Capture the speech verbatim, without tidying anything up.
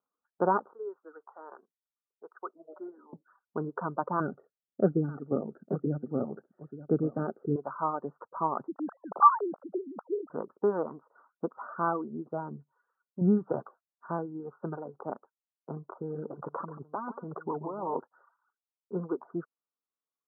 that actually is the return. It's what you do when you come back out of the underworld, of the other world, that is actually the hardest part to experience. It's how you then use it, how you assimilate it into, into coming back into a world in which you